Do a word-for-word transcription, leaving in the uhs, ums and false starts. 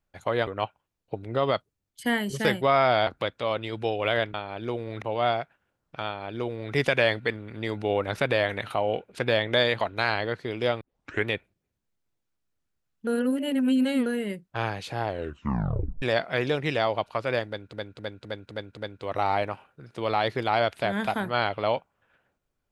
เขายังเนาะผมก็แบบใช่ใช่รู้สึกว่าเปิดตัวนิวโบแล้วกันอ่าลุงเพราะว่าอ่าลุงที่แสดงเป็นนิวโบนักแสดงเนี่ยเขาแสดงได้ก่อนหน้าก็คือเรื่องพรีเน็ตเออรู้ได้ยังไม่ได้เลยอ่าใช่แล้วไอ้เรื่องที่แล้วครับเขาแสดงเป็นเป็นเป็นเป็นเป็นเป็นเป็นตัวร้ายเนาะตัวร้ายคือร้ายแบบแสอ่าบสันค่ะมากแล้ว